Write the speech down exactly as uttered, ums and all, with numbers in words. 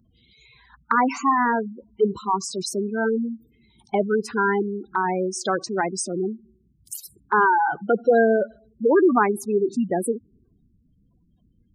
I have imposter syndrome every time I start to write a sermon. Uh, but the Lord reminds me that He doesn't